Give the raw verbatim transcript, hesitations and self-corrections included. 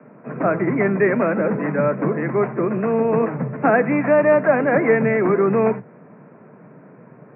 അടിയന്റെ മനസ്സിനാ തുടികൊട്ടുന്നു ഹരിഹര തനയനെ ഒരു നോ